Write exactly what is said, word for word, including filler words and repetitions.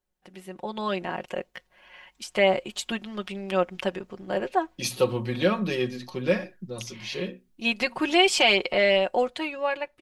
bizim onu oynardık. İşte hiç duydun mu bilmiyorum tabii bunları da. İstop'u biliyorum da Yedi Kule nasıl bir şey? Yedi kule şey e, orta yuvarlak